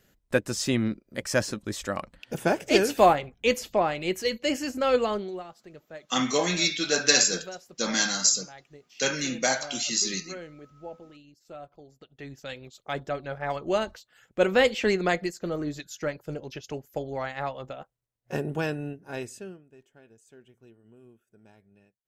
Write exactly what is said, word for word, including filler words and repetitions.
that does seem excessively strong. Effective. It's fine. It's fine. It's it, This is no long-lasting effect. I'm going into the desert, the man answered, turning back to his reading. Room with wobbly circles that do things. I don't know how it works, but eventually the magnet's going to lose its strength and it'll just all fall right out of her. And when, I assume, they try to surgically remove the magnet